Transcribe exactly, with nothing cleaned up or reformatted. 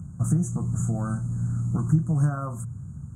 a Facebook before where people have